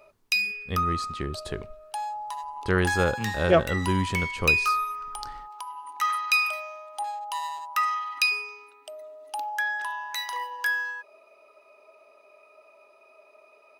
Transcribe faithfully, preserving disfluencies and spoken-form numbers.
in recent years too. There is a, an yep. illusion of choice.